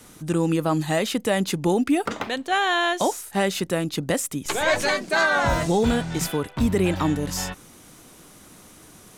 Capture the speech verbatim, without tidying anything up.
Droom je van huisje, tuintje, boompje? Ben thuis! Of huisje, tuintje, besties? Wij zijn thuis! Wonen is voor iedereen anders.